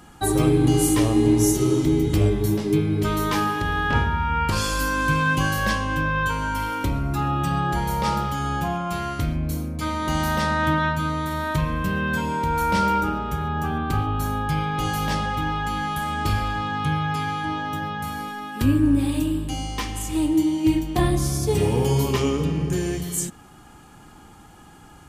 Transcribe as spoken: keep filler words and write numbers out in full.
真心相印。願你情如白雪。